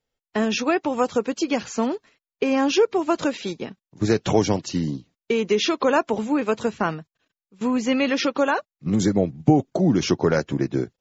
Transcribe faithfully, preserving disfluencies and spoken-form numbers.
Un jouet pour votre petit garçon et un jeu pour votre fille. Vous êtes trop gentille. Et des chocolats pour vous et votre femme. Vous aimez le chocolat? Nous aimons beaucoup le chocolat tous les deux.